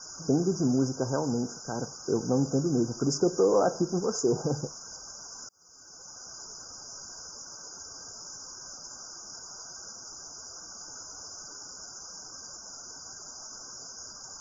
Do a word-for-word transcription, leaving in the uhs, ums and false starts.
Entendo de música realmente, cara. Eu não entendo mesmo. Por isso que eu tô aqui com você.